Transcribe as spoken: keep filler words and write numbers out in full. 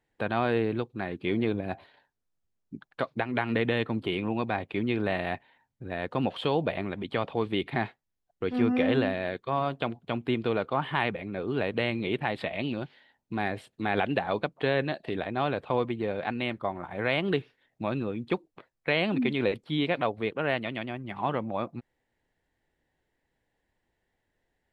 Ta nói lúc này kiểu như là có- đăng đăng đê đê công chuyện luôn á bà, kiểu như là là có một số bạn là bị cho thôi việc ha, rồi chưa kể Ừ. là có trong trong team tôi là có hai bạn nữ lại đang nghỉ thai sản nữa, mà mà lãnh đạo cấp trên á thì lại nói là thôi bây giờ anh em còn lại ráng đi, mỗi người một chút, ráng mà kiểu như là chia các đầu việc đó ra nhỏ nhỏ nhỏ nhỏ rồi mỗi